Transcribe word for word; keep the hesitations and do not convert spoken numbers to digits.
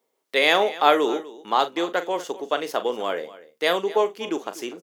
তেওঁ আৰু মাক দেউতাকৰ চকুপানী চাব নোৱাৰে। তেওঁলোকৰ কি দোষ আছিল?